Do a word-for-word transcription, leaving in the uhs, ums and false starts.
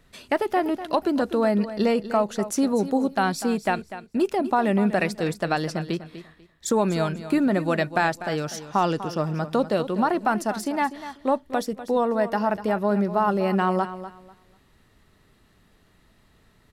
Jätetään nyt opintotuen leikkaukset sivuun. Puhutaan siitä, miten paljon ympäristöystävällisempi Suomi on kymmenen vuoden päästä, jos hallitusohjelma toteutuu. Mari Pantsar, sinä loppasit puolueita hartiavoimin vaalien alla.